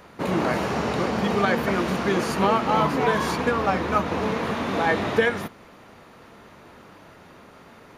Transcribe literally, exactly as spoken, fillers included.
Like, people like think I'm just being smart off of that shit. I'm like, no. Like, that's